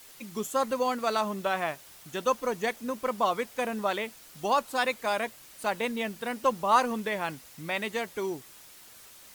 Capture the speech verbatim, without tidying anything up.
ਗੁੱਸਾ ਦਿਵਾਉਣ ਵਾਲਾ ਹੁੰਦਾ ਹੈ ਜਦੋਂ ਪ੍ਰੋਜੈਕਟ ਨੂੰ ਪ੍ਰਭਾਵਿਤ ਕਰਨ ਵਾਲੇ ਬਹੁਤ ਸਾਰੇ ਕਾਰਕ ਸਾਡੇ ਨਿਯੰਤਰਣ ਤੋਂ ਬਾਹਰ ਹੁੰਦੇ ਹਨ ਮੈਨੇਜਰ ਟੂ